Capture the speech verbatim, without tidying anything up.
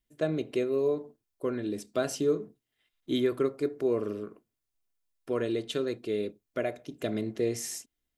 esta me quedo con el espacio y yo creo que por, por el hecho de que prácticamente es